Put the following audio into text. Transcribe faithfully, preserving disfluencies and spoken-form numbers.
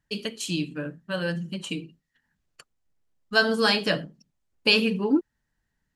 Expectativa. Valor expectativa. Vamos lá, então. Pergunta.